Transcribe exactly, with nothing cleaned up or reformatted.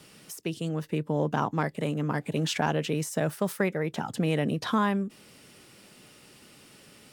speaking with people about marketing and marketing strategy. So feel free to reach out to me at any time.